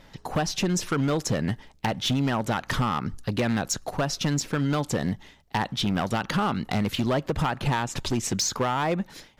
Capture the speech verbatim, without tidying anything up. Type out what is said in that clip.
questions for milton at gmail dot com. Again, that's questions for milton at gmail dot com. And if you like the podcast, please subscribe